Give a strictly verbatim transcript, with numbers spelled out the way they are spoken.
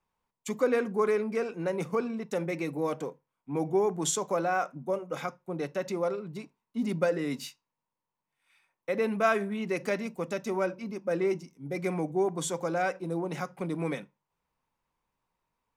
cukalel gorel ngel nani hollita mbege gooto mo goobu sokola gonɗo hakkunde tatiwalji ɗiɗi baleji. eɗen mbawi wiide kadi ko tatiwal ɗiɗi ɓaleji mbege mo goobu sokola ina woni hakkunde mumen.